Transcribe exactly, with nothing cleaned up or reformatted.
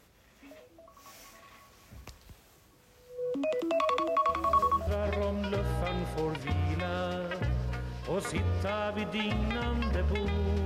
Om luffan får vila och sitta vid dignande bord.